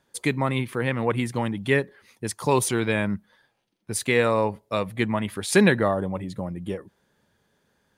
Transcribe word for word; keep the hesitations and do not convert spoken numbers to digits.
good money for him and what he's going to get is closer than the scale of good money for Syndergaard and what he's going to get.